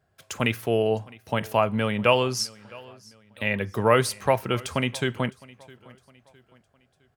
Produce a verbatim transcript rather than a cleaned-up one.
twenty-four point five million dollars and a gross profit of twenty-two point